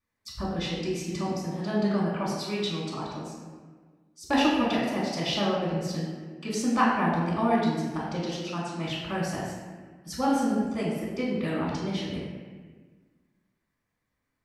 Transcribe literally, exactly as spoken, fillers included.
Its publisher D C Thomson had undergone across its regional titles. Special Projects editor Cheryl Livingston gives some background on the origins of that digital transformation process, as well as some of the things that didn't go right initially.